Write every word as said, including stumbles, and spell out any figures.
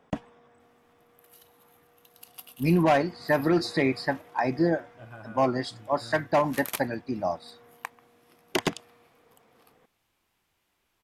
Meanwhile, several states have either abolished or struck down death penalty laws.